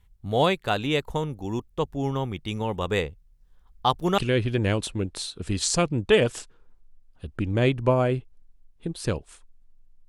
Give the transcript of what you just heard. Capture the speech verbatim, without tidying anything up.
মই কালি এখন গুৰুত্বপূৰ্ণ মিটিঙৰ বাবে আপোনাৰ announcements of his sudden death had been made by himself.